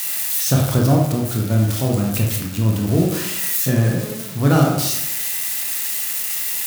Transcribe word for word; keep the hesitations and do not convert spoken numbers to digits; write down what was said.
Ça représente donc vingt-trois ou vingt-quatre millions d'euros. Euh, voilà.